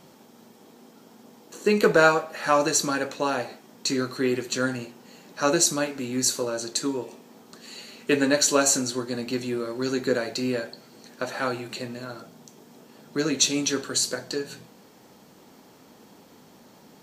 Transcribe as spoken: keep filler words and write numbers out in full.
Think about how this might apply to your creative journey, how this might be useful as a tool. In the next lessons, we're going to give you a really good idea of how you can uh, really change your perspective